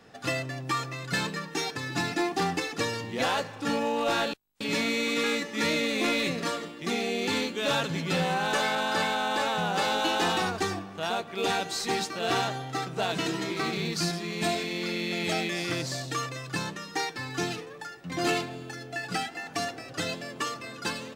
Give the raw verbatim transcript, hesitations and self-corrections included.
Για του αλήτη την καρδιά θα κλάψεις, θα δακρύσεις.